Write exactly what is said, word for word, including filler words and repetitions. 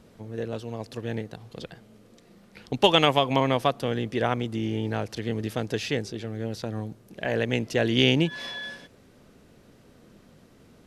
Vederla su un altro pianeta, cos'è? Un po' come hanno fatto le piramidi in altri film di fantascienza, diciamo che erano elementi alieni.